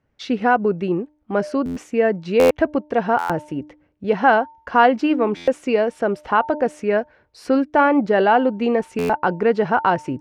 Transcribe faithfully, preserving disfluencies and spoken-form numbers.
शिहाबुद्दीन् मसूदस्य ज्येष्ठपुत्रः आसीत्, यः खाल्जी वंशस्य संस्थापकस्य सुल्तान् जलालुद्दीनस्य अग्रजः आसीत्।